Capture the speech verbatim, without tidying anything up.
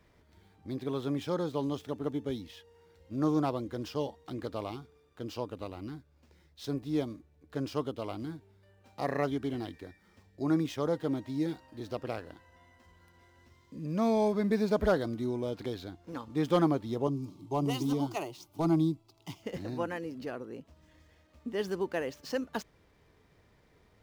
Mentre les emissores del nostre propi país no donaven cançó en català, cançó catalana, sentíem cançó catalana a Ràdio Pirenaica, una emissora que emetia des de Praga. No ben bé des de Praga, em diu la Teresa. No. Des d'on emetia? Bon, bon des dia. Des de Bucarest. Bona nit. Eh? Bona nit, Jordi. Des de Bucarest. Sem